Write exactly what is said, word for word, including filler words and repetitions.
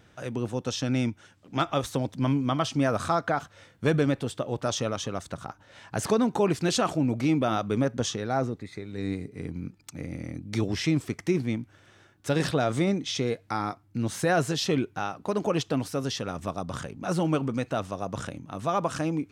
ברבות השנים, זאת אומרת, ממש מיד אחר כך, ובאמת אותה שאלה של הבטחה. אז קודם כל, לפני שאנחנו נוגעים באמת בשאלה הזאת של גירושים פיקטיביים, צריך להבין שהנושא הזה של, קודם כל יש את הנושא הזה של העברה בחיים. מה זה אומר באמת העברה בחיים? העברה בחיים